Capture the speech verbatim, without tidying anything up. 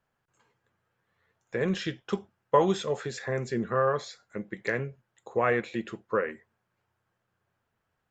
Then she took both of his hands in hers and began quietly to pray.